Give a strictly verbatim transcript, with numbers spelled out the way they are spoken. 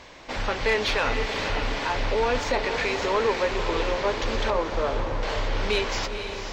convention, and all secretaries all over the world, over two thousand, meet